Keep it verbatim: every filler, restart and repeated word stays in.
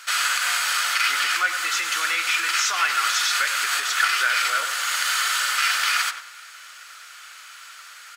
We could make this into an edge-lit sign, I suspect, if this comes out well.